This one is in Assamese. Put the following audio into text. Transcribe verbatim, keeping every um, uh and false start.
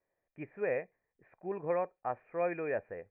কিছুৱে স্কুল ঘৰত আশ্ৰয় লৈ আছে।